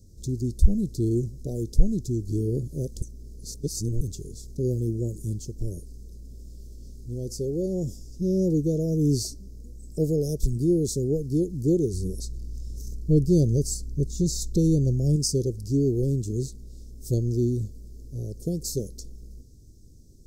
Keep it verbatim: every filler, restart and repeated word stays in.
to the twenty-two by twenty-two gear at sixteen inches. They're only one inch apart. You might say, well, yeah, we got all these overlaps in gears, so what gear good is this? Well, again, let's let's just stay in the mindset of gear ranges from the uh, crankset.